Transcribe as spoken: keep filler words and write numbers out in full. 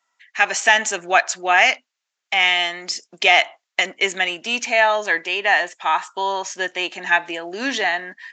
have a sense of what's what and get an, as many details or data as possible so that they can have the illusion